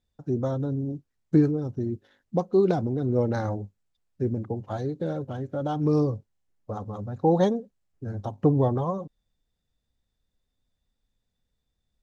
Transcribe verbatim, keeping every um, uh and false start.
Thì ba nên khuyên á, thì bất cứ làm một ngành nghề nào thì mình cũng phải phải có đam mê và và phải cố gắng, à, tập trung vào nó.